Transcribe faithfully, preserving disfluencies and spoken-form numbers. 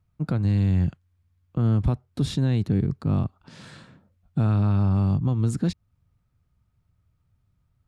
なんかね、うん、パッとしないというか、ああ、ま、難し